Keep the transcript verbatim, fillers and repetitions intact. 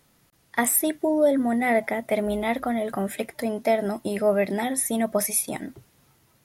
Así pudo el monarca terminar con el conflicto interno y gobernar sin oposición.